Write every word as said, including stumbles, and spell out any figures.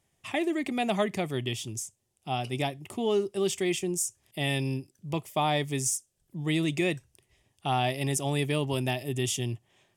Highly recommend the hardcover editions. Uh, they got cool illustrations, and book five is really good, uh, and is only available in that edition.